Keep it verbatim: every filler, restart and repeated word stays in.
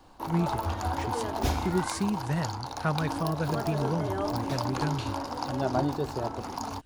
Read it, she said. You will see then how my father had been wronged by Henry Dunbar.